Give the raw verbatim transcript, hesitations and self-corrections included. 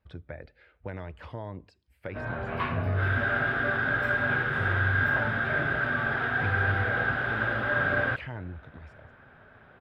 out of bed when I can't face myself.